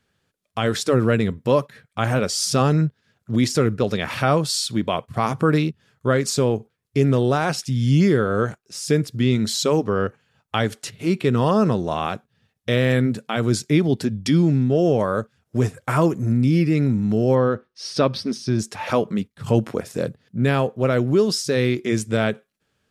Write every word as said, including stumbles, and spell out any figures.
I started writing a book. I had a son. We started building a house. We bought property, right? So in the last year since being sober, I've taken on a lot, and I was able to do more without needing more substances to help me cope with it. Now, what I will say is that